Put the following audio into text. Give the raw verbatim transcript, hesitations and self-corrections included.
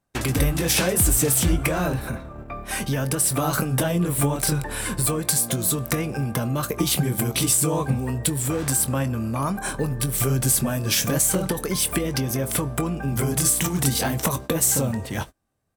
Denn der Scheiß ist jetzt legal. Ja, das waren deine Worte. Solltest du so denken, dann mach ich mir wirklich Sorgen. Und du würdest meine Mom und du würdest meine Schwester. Doch ich wär dir sehr verbunden, würdest du dich einfach bessern, ja.